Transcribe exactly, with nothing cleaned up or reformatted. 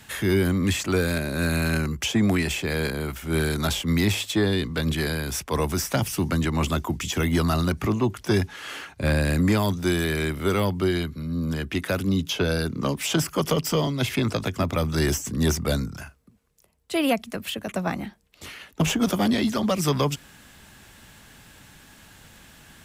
myślę, przyjmuje się w naszym mieście. Będzie sporo wystawców, będzie można kupić regionalne produkty, miody, wyroby piekarnicze. No wszystko to, co na święta tak naprawdę jest niezbędne. Czyli jakie to przygotowania? No przygotowania idą bardzo dobrze.